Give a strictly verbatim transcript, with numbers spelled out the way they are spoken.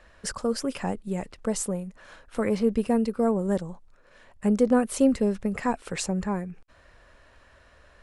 was closely cut yet bristling, for it had begun to grow a little, and did not seem to have been cut for some time.